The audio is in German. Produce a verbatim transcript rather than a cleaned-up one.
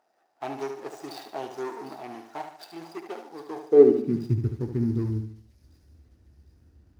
Handelt es sich also um eine fastschlüssige oder vollschlüssige Verbindung?